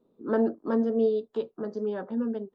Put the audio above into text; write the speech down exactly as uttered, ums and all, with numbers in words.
มัน มันจะมีเกะ มันจะมีแบบที่มันเป็น